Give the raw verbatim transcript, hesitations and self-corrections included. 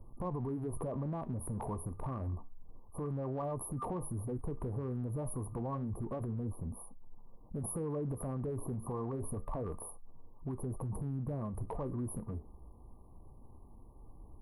Probably this got monotonous in course of time, for in their wild sea courses they took to harrying the vessels belonging to other nations, and so laid the foundation for a race of pirates, which has continued down to quite recently.